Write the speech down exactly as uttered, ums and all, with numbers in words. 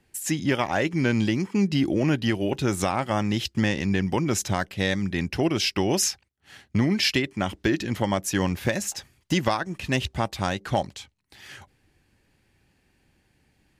Sie ihre eigenen Linken, die ohne die rote Sarah nicht mehr in den Bundestag kämen, den Todesstoß? Nun steht nach Bild-Informationen fest, die Wagenknecht-Partei kommt.